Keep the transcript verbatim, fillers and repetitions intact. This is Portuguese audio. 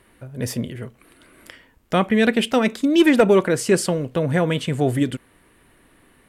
nesse nível. Então a primeira questão é que níveis da burocracia são, estão realmente envolvidos